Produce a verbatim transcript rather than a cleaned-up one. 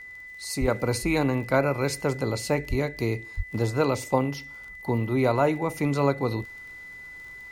S'hi aprecien encara restes de la séquia que, des de les fonts, conduïa l'aigua fins a l'aqüeducte.